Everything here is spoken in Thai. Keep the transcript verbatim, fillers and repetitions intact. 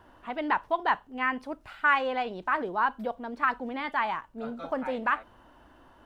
ให้เป็นแบบพวกแบบงานชุดไทยอะไรอย่างงี้ป่ะหรือว่ายกน้ำชากูไม่แน่ใจอ่ะมิ้นคนจีนป่ะ